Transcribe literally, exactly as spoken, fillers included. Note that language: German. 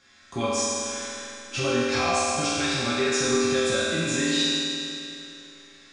kurz schon mal den Cast besprechen, weil der ist ja wirklich, der ist ja in sich